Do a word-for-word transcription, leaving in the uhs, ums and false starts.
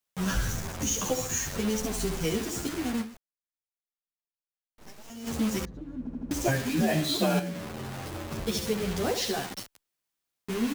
Macht mich auch, wenn es noch so hält, das Ding, dann... Ich bin in Deutschland. Hm?